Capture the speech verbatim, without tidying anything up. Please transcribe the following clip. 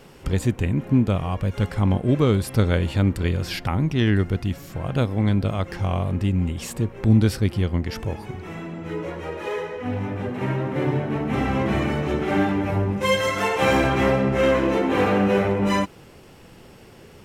Präsidenten der Arbeiterkammer Oberösterreich, Andreas Stangl, über die Forderungen der A K an die nächste Bundesregierung gesprochen.